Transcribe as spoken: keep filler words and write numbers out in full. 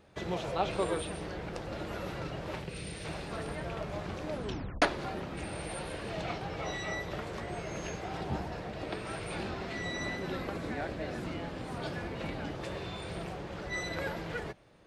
Czy może znasz kogoś?